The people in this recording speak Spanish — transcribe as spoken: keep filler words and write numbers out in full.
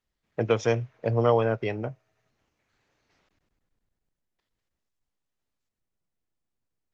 Entonces es una buena tienda.